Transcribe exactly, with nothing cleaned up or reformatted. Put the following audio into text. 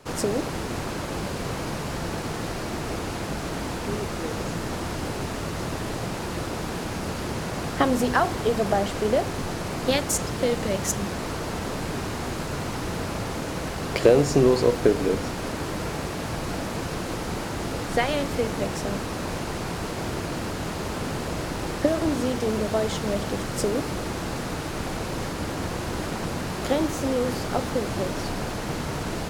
So haben Sie auch Ihre Beispiele? Jetzt Philpixen. Grenzenlos auf Philpix. Sei ein Philpixer. Hören Sie den Geräuschen richtig zu? Grenzenlos auf Philpix.